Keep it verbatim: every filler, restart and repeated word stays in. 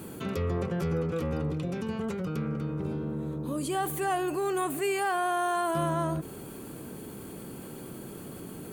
Hoy hace algunos días